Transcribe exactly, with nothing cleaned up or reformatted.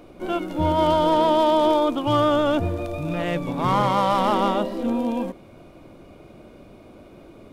Te fondre mes bras sous